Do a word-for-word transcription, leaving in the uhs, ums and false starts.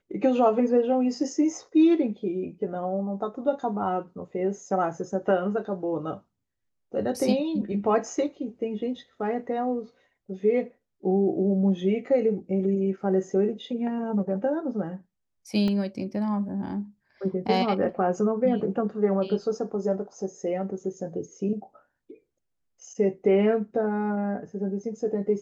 E que os jovens vejam isso e se inspirem, que, que não não está tudo acabado, não fez, sei lá, sessenta anos, acabou, não. Então, ainda Sim. tem, e pode ser que tem gente que vai até os, ver, o, o Mujica, ele, ele faleceu, ele tinha noventa anos, né? Sim, oitenta e nove, aham. oitenta e nove, é, é quase noventa. Então, tu vê, uma sim. pessoa se aposenta com sessenta, sessenta e cinco, setenta, sessenta e cinco, setenta e